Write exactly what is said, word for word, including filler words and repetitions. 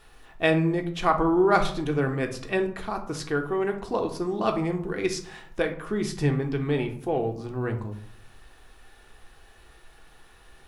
And Nick Chopper rushed into their midst and caught the Scarecrow in a close and loving embrace that creased him into many folds and wrinkles.